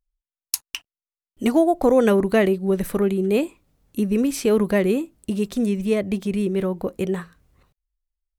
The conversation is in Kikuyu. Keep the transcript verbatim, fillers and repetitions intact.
Nĩguo gũkorwo na ũrugarĩ guothe bũrũri-inĩ, ithimi cia ũrugarĩ igĩkinyĩria digirii mĩrongo ĩna.